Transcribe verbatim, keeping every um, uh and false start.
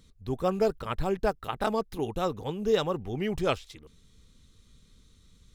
দোকানদার কাঁঠালটা কাটা মাত্র ওটার গন্ধে আমার বমি উঠে আসছিল।